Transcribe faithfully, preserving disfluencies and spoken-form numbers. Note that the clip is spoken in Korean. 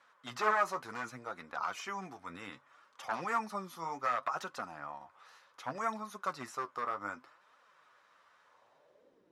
이제 와서 드는 생각인데 아쉬운 부분이 정우영 선수가 빠졌잖아요. 정우영 선수까지 있었더라면